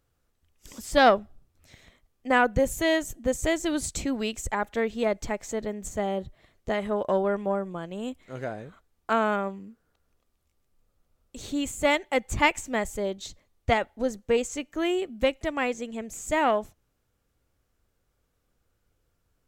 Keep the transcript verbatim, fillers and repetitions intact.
So, now this is, this says it was two weeks after he had texted and said that he'll owe her more money. Okay. Um, he sent a text message that was basically victimizing himself